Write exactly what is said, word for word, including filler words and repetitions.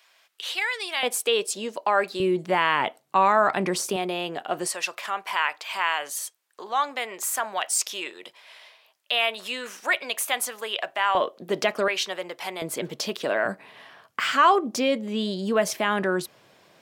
Here in the United States, you've argued that our understanding of the social compact has long been somewhat skewed. And you've written extensively about the Declaration of Independence in particular. How did the U S founders